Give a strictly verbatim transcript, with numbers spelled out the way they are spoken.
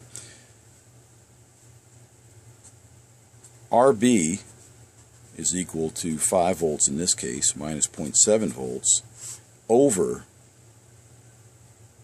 R B is equal to five volts in this case minus zero point seven volts over